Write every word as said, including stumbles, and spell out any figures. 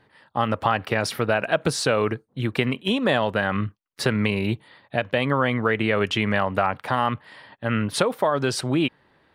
on the podcast for that episode, you can email them to me at bangarangradio at gmail dot com. And so far this week,